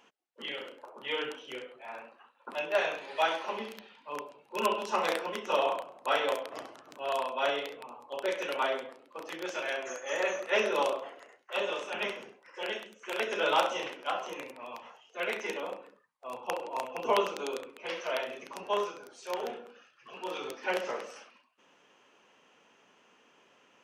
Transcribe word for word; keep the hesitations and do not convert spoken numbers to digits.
near near here, and and then my commit 어, 오늘 부착의 커미터 my 어 my affected my contribution and as as a as a select select selected Latin Latin 어 selected 어 composed character and decomposed show decomposed characters.